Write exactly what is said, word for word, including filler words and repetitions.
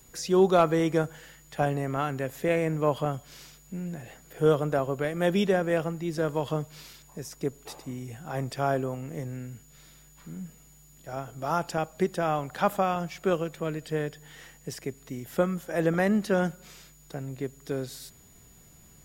Yoga-Wege, Teilnehmer an der Ferienwoche hören darüber immer wieder während dieser Woche. Es gibt die Einteilung in ja, Vata, Pitta und Kapha Spiritualität. Es gibt die fünf Elemente. Dann gibt es